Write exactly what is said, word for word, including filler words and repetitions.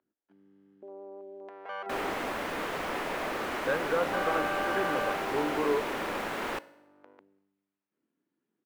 Ben zaten daha hiç söylemiyorum bak. Bulguru,